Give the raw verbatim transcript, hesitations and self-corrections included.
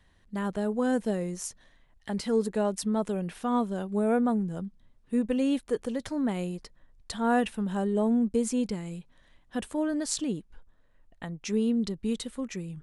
Now there were those, and Hildegard's mother and father were among them, who believed that the little maid, tired from her long busy day, had fallen asleep and dreamed a beautiful dream.